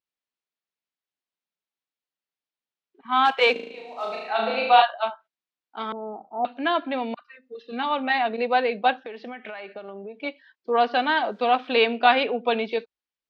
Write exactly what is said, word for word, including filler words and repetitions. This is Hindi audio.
हाँ, देखती हूँ। अगली अगली बार अ, अ, आप ना अपनी मम्मा से भी पूछ लेना, और मैं अगली बार एक बार फिर से मैं ट्राई करूंगी कि थोड़ा सा ना, थोड़ा फ्लेम का ही ऊपर नीचे